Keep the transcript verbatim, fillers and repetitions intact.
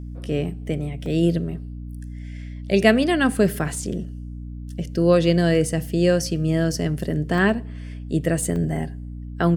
que tenía que irme. El camino no fue fácil. Estuvo lleno de desafíos y miedos a enfrentar y trascender,